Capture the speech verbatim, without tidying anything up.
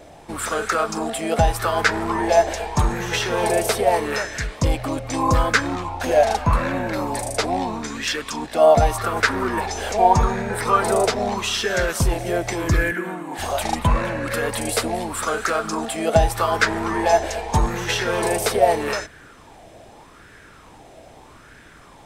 Souffre comme où tu restes en boule, touche le ciel, écoute-nous en boucle. Bouge tout en restant cool, on ouvre nos bouches, c'est mieux que le Louvre. Tu doutes, tu souffres comme où tu restes en boule, touche le ciel.